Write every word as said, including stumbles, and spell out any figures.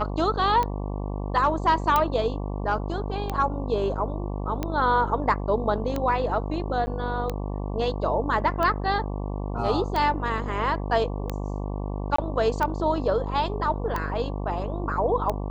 đợt trước á, đâu xa xôi vậy, đợt trước cái ông gì ổng ổng ổng đặt tụi mình đi quay ở phía bên ngay chỗ mà Đắk Lắk á, à. Nghĩ sao mà hả, tiền công việc xong xuôi dự án đóng lại bản mẫu ổng